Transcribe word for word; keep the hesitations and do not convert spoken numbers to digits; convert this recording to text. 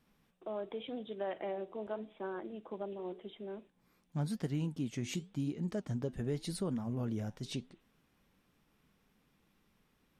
어 대신줄에 공감사 니 고감노 되시나 아주 드링기 조시디 인다 단다 베베지소 나로리아 뜻이